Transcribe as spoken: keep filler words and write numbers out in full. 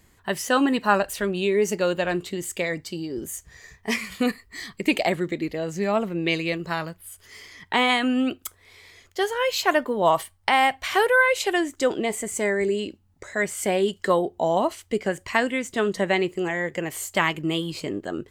I've so many palettes from years ago that I'm too scared to use. I think everybody does. We all have a million palettes. Um, does eyeshadow go off? Uh, powder eyeshadows don't necessarily per se go off because powders don't have anything that are going to stagnate in them.